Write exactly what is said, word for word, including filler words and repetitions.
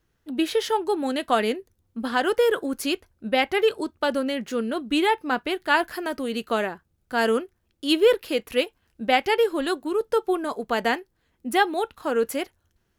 বিশেষজ্ঞ মনে করেন, ভারতের উচিত ব্যাটারি উৎপাদনের জন্য বিরাট মাপের কারখানা তৈরি করা, কারণ ইভির ক্ষেত্রে ব্যাটারি হল গুরুত্বপূর্ণ উপাদান যা মোট খরচের